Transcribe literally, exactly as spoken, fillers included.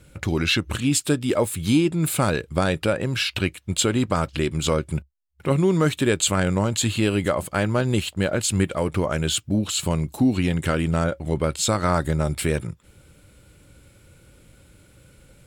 katholische Priester, die auf jeden Fall weiter im strikten Zölibat leben sollten. Doch nun möchte der zweiundneunzigjährige auf einmal nicht mehr als Mitautor eines Buchs von Kurienkardinal Robert Sarrat genannt werden.